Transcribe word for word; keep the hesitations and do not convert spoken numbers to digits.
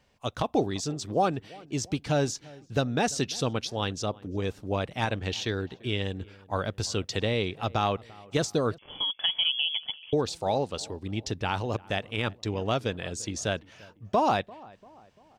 A couple reasons. One is because the message so much lines up with what Adam has shared in our episode today about, yes, there are force for all of us where we need to dial up that amp to eleven, as he said, but